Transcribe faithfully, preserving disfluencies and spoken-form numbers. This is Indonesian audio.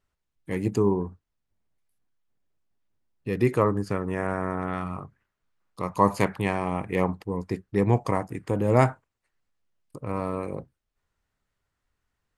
Kayak gitu. Jadi kalau misalnya ke konsepnya yang politik demokrat itu adalah eh,